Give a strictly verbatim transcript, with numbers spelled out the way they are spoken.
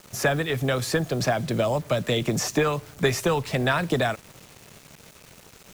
Seven, if no symptoms have developed, but they can still, they still cannot get out